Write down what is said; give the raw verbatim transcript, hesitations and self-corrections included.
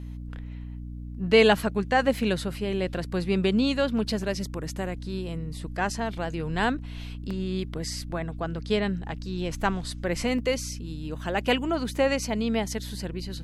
de la Facultad de Filosofía y Letras. Pues bienvenidos, muchas gracias por estar aquí en su casa, Radio UNAM, y pues bueno, cuando quieran, aquí estamos presentes y ojalá que alguno de ustedes se anime a hacer su servicio social.